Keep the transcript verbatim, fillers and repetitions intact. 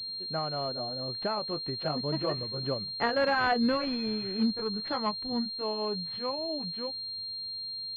No, no, no, no, ciao a tutti, ciao, buongiorno, buongiorno. E allora noi introduciamo appunto Joe, Joe